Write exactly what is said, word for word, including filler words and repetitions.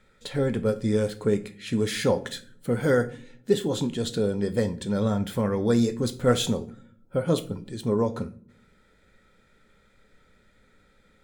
heard about the earthquake, she was shocked. For her, this wasn't just an event in a land far away, it was personal. Her husband is Moroccan.